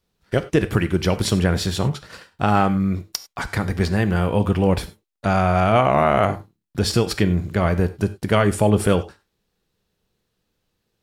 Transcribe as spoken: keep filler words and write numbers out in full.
Yep. Did a pretty good job with some Genesis songs. Um, I can't think of his name now. Oh, good Lord. Uh, the Stiltskin guy, the, the, the guy who followed Phil.